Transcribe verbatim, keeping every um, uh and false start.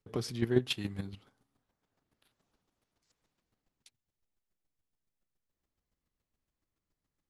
pra se divertir mesmo.